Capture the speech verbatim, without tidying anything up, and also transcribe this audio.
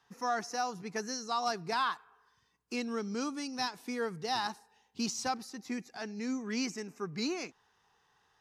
for ourselves because this is all I've got. In removing that fear of death, he substitutes a new reason for being.